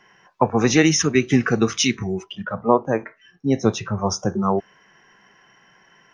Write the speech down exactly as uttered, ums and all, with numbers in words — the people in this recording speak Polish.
Opowiedzieli sobie kilka dowcipów, kilka plotek, nieco ciekawostek naukowych.